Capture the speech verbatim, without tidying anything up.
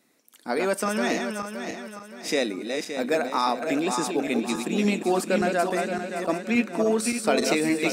आगे बात समझ में? चलिए, अगर आप इंग्लिश स्पोकन की फ्री में कोर्स करना चाहते हैं, कंप्लीट कोर्स साढ़े छः घंटे